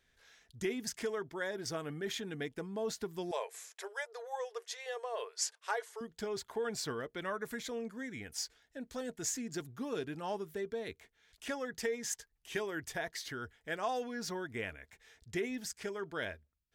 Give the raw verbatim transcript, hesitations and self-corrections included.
Dave's Killer Bread is on a mission to make the most of the loaf, to rid the world of G M Os, high-fructose corn syrup, and artificial ingredients, and plant the seeds of good in all that they bake. Killer taste, killer texture, and always organic. Dave's Killer Bread.